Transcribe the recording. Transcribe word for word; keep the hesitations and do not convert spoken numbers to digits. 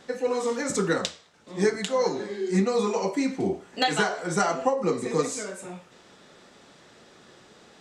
Follows on Instagram. Here we go. He knows a lot of people. No, is that is that a problem? Because